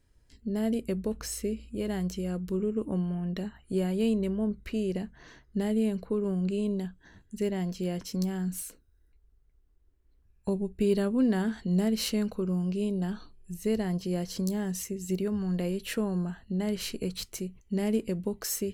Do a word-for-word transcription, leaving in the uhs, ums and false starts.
nari ebokisi y'erangi ya bururu omunda yayo einemu omupiira nari enkurungu ina z'erangi ya kinyaatsi. Obupiira buna narishi enkurungu ina z'erangi ya kinyaatsi ziri omunda y'ekyoma narishi ekiti nari ebokisi